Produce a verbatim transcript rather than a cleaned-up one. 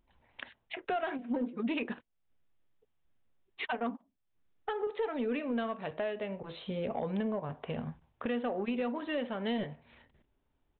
특별한 요리가 처럼 한국처럼 요리 문화가 발달된 곳이 없는 것 같아요. 그래서 오히려 호주에서는